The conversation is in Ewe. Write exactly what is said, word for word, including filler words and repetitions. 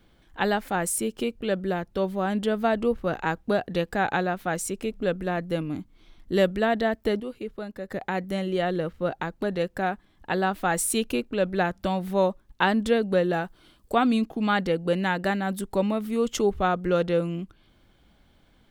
alafa asieke kple blaetɔ̃-vɔ-adre va ɖo ƒe akpe ɖeka alafa asieke kple blaade me. Le blaɖatedoxi ƒe ŋkeke adelia le ƒe akpe ɖeka alafa asieke kple blaetɔ̃-vɔ-adre gbe la, Kwame Nkrumah ɖe gbe na Ghana dukɔmeviwo tso woƒe ablɔɖe ŋu.